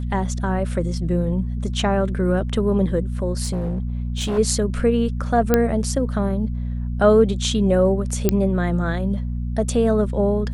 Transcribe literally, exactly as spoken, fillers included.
asked I for this boon. The child grew up to womanhood full soon. She is so pretty, clever, and so kind. Oh, did she know what's hidden in my mind? A tale of old,